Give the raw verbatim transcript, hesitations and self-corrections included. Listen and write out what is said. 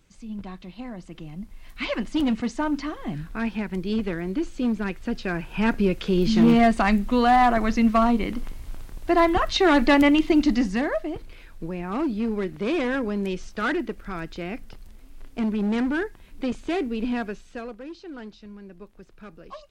Seeing Doctor Harris again. I haven't seen him for some time. I haven't either, and this seems like such a happy occasion. Yes, I'm glad I was invited. But I'm not sure I've done anything to deserve it. Well, you were there when they started the project. And remember, they said we'd have a celebration luncheon when the book was published. Oh,